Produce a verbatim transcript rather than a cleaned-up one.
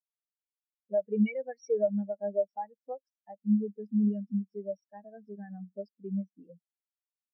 La primera versió del navegador Firefox ha tingut dos milions i mig de descàrregues durant els dos primers dies.